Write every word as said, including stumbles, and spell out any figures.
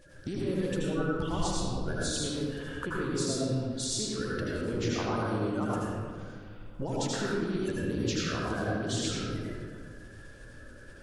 even if it were possible that Smith could be some secret of which I knew nothing. What could be the nature of that mystery?